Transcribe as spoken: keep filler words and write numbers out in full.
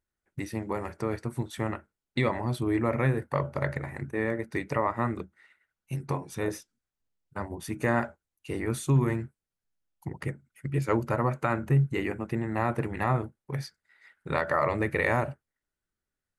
Dicen, bueno, esto, esto funciona y vamos a subirlo a redes pa- para que la gente vea que estoy trabajando. Entonces, la música que ellos suben como que empieza a gustar bastante y ellos no tienen nada terminado, pues la acabaron de crear.